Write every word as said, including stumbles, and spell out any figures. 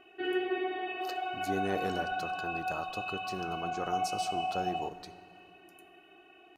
Viene eletto il candidato che ottiene la maggioranza assoluta dei voti.